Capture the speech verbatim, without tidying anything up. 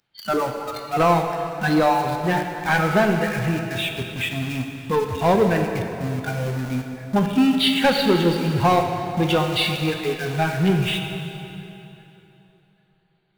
سلام سلام من یازده فرزند عزیزش بکشانیم رودها رو ولی احتمال قرار بدیم. ما هیچ کس رو جز اینها به جانشینی غیر از وحی نمیشیم.